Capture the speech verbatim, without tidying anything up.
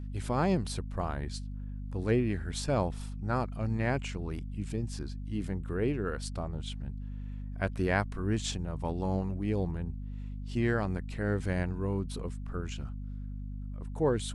If I am surprised, the lady herself not unnaturally evinces even greater astonishment at the apparition of a lone wheelman here on the caravan roads of Persia. Of course,